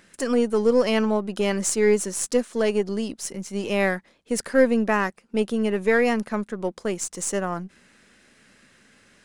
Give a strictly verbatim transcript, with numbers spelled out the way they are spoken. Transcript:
Instantly, the little animal began a series of stiff-legged leaps into the air, his curving back making it a very uncomfortable place to sit on.